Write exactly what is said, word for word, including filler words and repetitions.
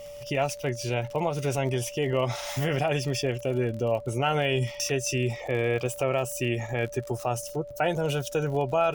taki aspekt, że po maturze z angielskiego wybraliśmy się wtedy do znanej sieci restauracji typu fast food. Pamiętam, że wtedy było bardzo